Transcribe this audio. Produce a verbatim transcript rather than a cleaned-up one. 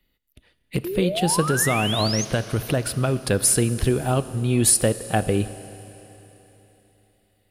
It features a design on it that reflects motifs seen throughout Newstead Abbey.